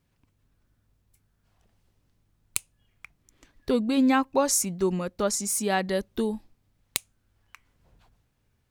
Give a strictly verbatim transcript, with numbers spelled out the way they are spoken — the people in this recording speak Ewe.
Togbi nyakpɔ si dome tɔsisi aɖe to.